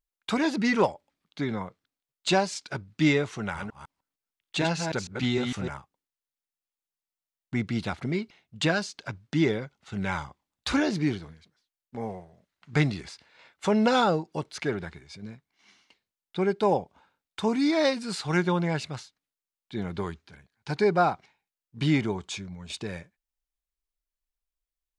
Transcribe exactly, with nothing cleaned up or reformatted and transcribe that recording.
とりあえずビールをというのは just a beer for now just a beer for now repeat after me just a beer for now とりあえずビールでお願いします。もう便利です。 for now をつけるだけですよね。それととりあえずそれでお願いしますというのはどう言ったらいいか。例えばビールを注文して